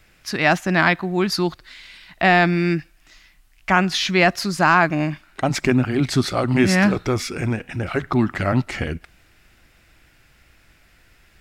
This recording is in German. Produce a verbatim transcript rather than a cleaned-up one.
zuerst eine Alkoholsucht? Ähm, ganz schwer zu sagen. Ganz generell zu sagen ist, ja. dass eine, eine Alkoholkrankheit